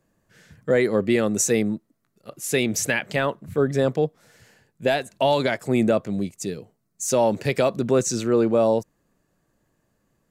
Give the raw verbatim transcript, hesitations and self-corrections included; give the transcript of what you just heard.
right? Or be on the same same snap count, for example. That all got cleaned up in week two. Saw him pick up the blitzes really well.